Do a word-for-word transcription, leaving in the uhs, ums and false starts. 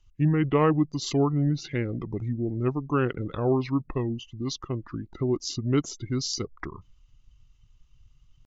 He may die with the sword in his hand, but he will never grant an hour's repose to this country till it submits to his scepter."